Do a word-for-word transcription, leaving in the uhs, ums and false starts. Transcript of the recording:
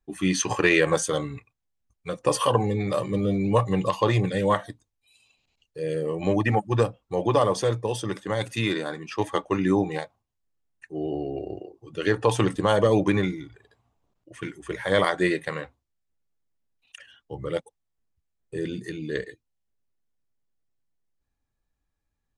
وفي سخريه مثلا، انك تسخر من من الم- من الاخرين، من اي واحد. آه، ودي موجوده موجوده على وسائل التواصل الاجتماعي كتير، يعني بنشوفها كل يوم يعني. و- وده غير التواصل الاجتماعي بقى، وبين ال... وفي ال... وفي الحياه العاديه كمان. واخد بالك. ال... ال...